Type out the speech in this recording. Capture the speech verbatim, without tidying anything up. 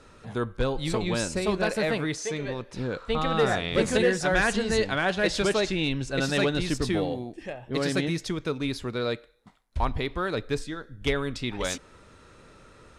They're built you, to you win. Say so that that's every thing. single time. Think of it as, think of it as imagine they imagine I switch like, two and then they like win the Super Bowl. Two, yeah. It's just I mean? like these two with the Leafs where they're like on paper like this year guaranteed win.